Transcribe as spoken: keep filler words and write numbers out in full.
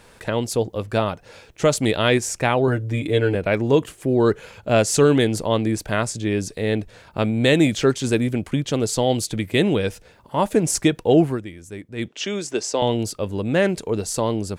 counsel of God. Trust me, I scoured the internet. I looked for uh, sermons on these passages, and uh, many churches that even preach on the Psalms to begin with often skip over these. They they choose the songs of lament or the songs of